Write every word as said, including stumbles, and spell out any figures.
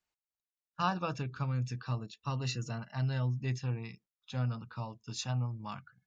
Tidewater Community College publishes an annual literary journal called "The Channel Marker".